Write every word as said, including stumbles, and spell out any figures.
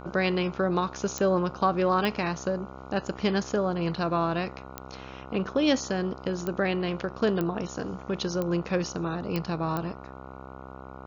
brand name for amoxicillin with clavulanic acid. That's a penicillin antibiotic. And Cleocin is the brand name for clindamycin, which is a lincosamide antibiotic.